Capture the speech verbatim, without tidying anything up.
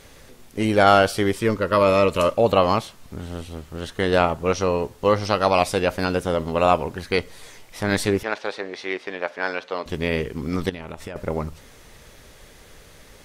Y la exhibición que acaba de dar otra, otra más. Pues es que ya, por eso por eso se acaba la serie a final de esta temporada, porque es que son exhibiciones tras exhibiciones y al final esto no tiene, no tiene gracia, pero bueno.